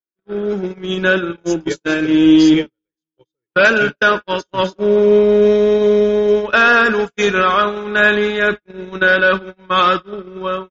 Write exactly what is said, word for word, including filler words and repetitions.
من المرسلين فالتقطه آل فرعون ليكون لهم عدوا